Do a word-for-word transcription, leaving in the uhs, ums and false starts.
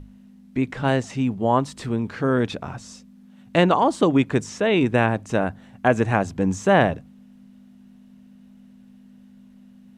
because he wants to encourage us. And also we could say that, uh, as it has been said,